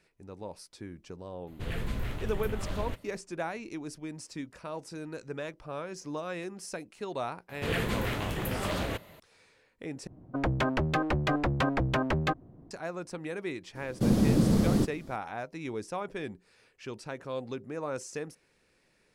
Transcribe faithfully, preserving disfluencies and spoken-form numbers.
in the loss to Geelong. In the women's comp yesterday, it was wins to Carlton, the Magpies, Lions, St Kilda and in Ajla Tomljanovic has the chance to go deeper at the U S Open. She'll take on Ludmila Semc.